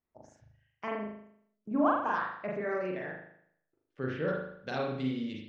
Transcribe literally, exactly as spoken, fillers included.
And you want that if you're a leader. For sure. That would be